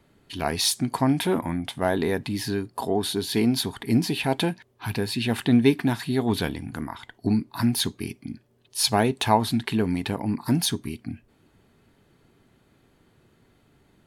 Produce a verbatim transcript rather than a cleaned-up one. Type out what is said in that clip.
leisten konnte, und weil er diese große Sehnsucht in sich hatte, hat er sich auf den Weg nach Jerusalem gemacht, um anzubeten. zweitausend Kilometer, um anzubeten.